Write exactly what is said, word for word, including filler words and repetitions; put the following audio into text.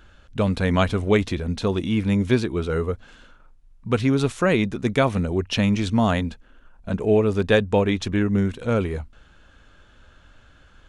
Dante might have waited until the evening visit was over, but he was afraid that the governor would change his mind and order the dead body to be removed earlier.